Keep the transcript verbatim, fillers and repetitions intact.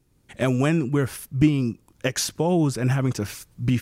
And when we're f- being exposed and having to f- be